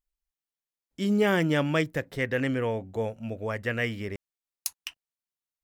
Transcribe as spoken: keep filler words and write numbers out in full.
inyanya maita kenda nĩ mĩrongo mũgwanja na igĩrĩ.